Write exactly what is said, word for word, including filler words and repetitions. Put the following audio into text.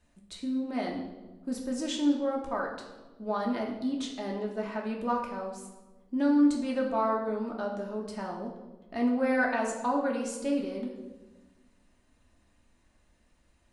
Two men, whose positions were apart, one at each end of the heavy blockhouse, known to be the bar-room of the hotel, and where, as already stated,